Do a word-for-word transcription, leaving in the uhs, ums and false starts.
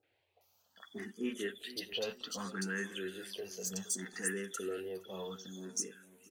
In Egypt, he tried to organize resistance against the Italian colonial powers in Libya.